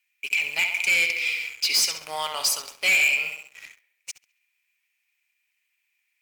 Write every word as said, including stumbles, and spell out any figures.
be connected to someone or something